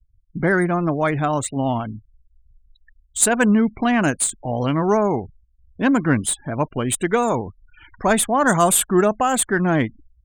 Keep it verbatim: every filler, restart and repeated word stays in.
buried on the White House lawn. Seven new planets, all in a row. Immigrants have a place to go. Price Waterhouse screwed up Oscar night.